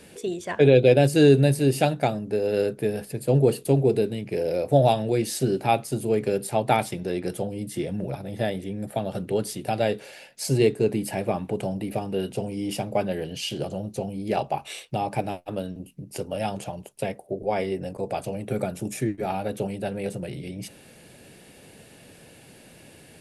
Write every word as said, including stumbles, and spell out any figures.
提一下。对对对，但是那是香港的的中国中国的那个凤凰卫视，它制作一个超大型的一个综艺节目啦。那现在已经放了很多集，它在世界各地采访不同地方的中医相关的人士啊，中中医药吧，然后看他们怎么样闯在国外能够把中医推广出去啊，在中医在那边有什么影响。